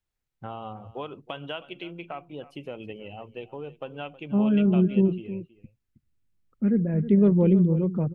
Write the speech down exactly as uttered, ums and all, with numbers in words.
हाँ, और पंजाब की टीम भी काफी अच्छी चल रही है, आप देखोगे पंजाब की हाँ यार बॉलिंग काफी बिल्कुल। अच्छी है। अरे बैटिंग और बॉलिंग दोनों काफी